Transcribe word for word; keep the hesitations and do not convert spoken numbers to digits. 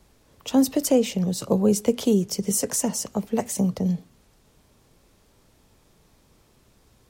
Transportation was always the key to the success of Lexington.